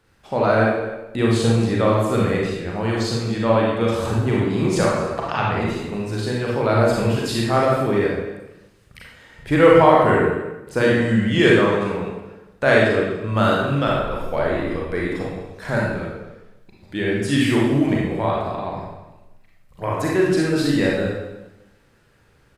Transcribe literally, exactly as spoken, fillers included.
后来又升级到自媒体，然后又升级到一个很有影响的大媒体公司，甚至后来还从事其他的副业。Peter Parker 在雨夜当中带着满满的怀疑和悲痛，看着别人继续污名化他啊！哇，这个真的是演的